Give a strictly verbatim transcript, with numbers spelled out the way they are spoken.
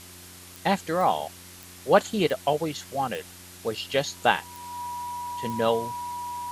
After all, what he had always wanted was just that, to know